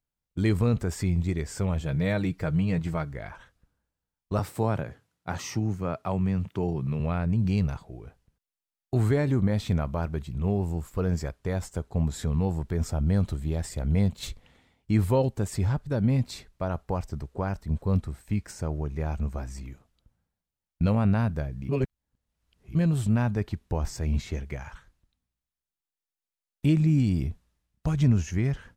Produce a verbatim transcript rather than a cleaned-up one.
Levanta-se em direção à janela e caminha devagar. Lá fora, a chuva aumentou, não há ninguém na rua. O velho mexe na barba de novo, franze a testa como se um novo pensamento viesse à mente e volta-se rapidamente para a porta do quarto enquanto fixa o olhar no vazio. Não há nada ali, menos nada que possa enxergar. Ele pode nos ver?